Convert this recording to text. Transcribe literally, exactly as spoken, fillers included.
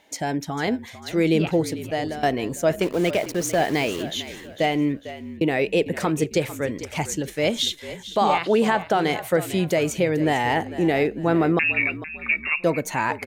term time. It's really important yeah. for their learning. So I think when they get to a certain age, then, you know, it becomes a different kettle of fish. But yeah. we have done it for a few days here and there, you know, when my mum dog attack,